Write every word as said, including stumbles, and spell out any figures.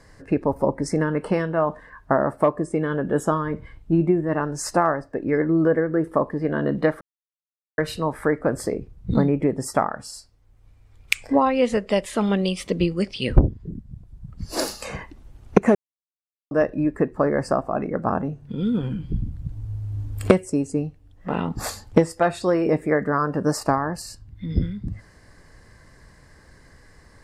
People focusing on a candle or focusing on a design, you do that on the stars, but you're literally focusing on a different vibrational frequency mm. when you do the stars. Why is it that someone needs to be with you? Because that you could pull yourself out of your body. Mm. It's easy. Wow. Especially if you're drawn to the stars. Mm-hmm.